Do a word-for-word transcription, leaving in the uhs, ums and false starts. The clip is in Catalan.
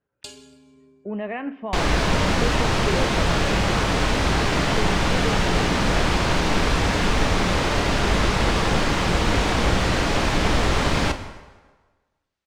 Una gran font.